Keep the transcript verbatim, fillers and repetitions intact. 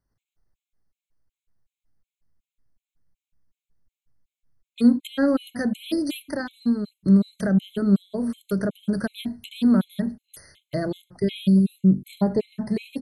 Então, eu acabei de entrar num, num trabalho novo, estou trabalhando com a minha prima, né? Ela tem, ela tem uma clínica